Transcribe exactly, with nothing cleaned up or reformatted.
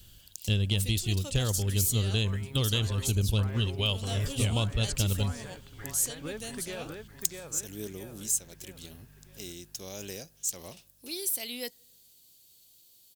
And again, D C looked terrible against Notre Dame. And Notre Dame's actually been playing really well for the last yeah. month. That's kind of been... Salut together. Salut hello, oui, ça va très bien. Et toi, Léa, ça va? Oui, salut à